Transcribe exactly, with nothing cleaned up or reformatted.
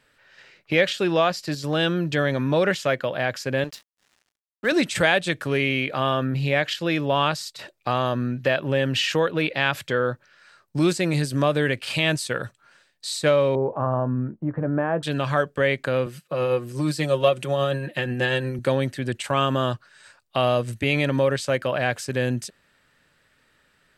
He actually lost his limb during a motorcycle accident. Really tragically, um, he actually lost um, that limb shortly after losing his mother to cancer. So um, you can imagine the heartbreak of of losing a loved one and then going through the trauma of being in a motorcycle accident.